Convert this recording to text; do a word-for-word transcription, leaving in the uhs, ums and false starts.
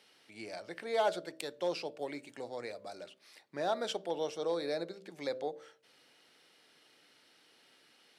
Yeah. Δεν χρειάζεται και τόσο πολύ κυκλοφορία μπάλας. Με άμεσο ποδόσφαιρο, η Ρεν, επειδή τη βλέπω,